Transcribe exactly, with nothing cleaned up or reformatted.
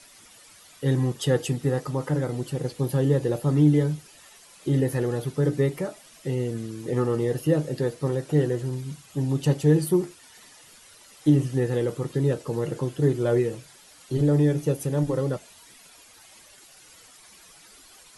el muchacho empieza como a cargar mucha responsabilidad de la familia y le sale una super beca en, en una universidad. Entonces ponle que él es un, un muchacho del sur y le sale la oportunidad como de reconstruir la vida. Y en la universidad se enamora de una